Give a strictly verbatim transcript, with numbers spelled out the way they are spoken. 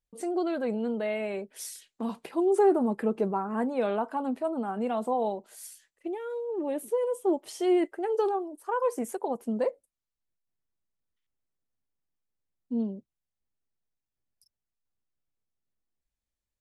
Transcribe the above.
친구들도 있는데, 아, 평소에도 막 그렇게 많이 연락하는 편은 아니라서, 그냥 뭐 에스엔에스 없이 그냥 저냥 살아갈 수 있을 것 같은데? 음,